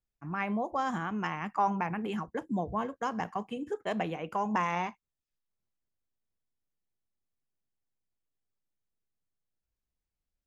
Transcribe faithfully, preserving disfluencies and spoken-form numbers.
mai mốt á hả mà con bà nó đi học lớp một á, lúc đó bà có kiến thức để bà dạy con bà.